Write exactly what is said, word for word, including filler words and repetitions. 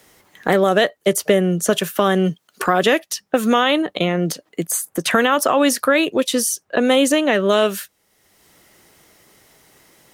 I love it. It's been such a fun project of mine, and it's the turnout's always great, which is amazing. I love